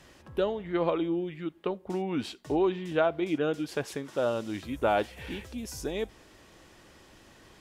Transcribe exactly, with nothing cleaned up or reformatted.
Então, de Hollywood, o Tom Cruise, hoje já beirando os sessenta anos de idade e que sempre